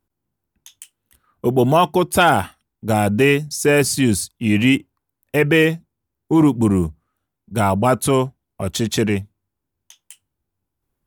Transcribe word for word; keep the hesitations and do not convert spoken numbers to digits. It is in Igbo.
Okpomọkụ taa ga-adị Celsius iri ebe urukpuru ga-agbatụ ọchịchịrị.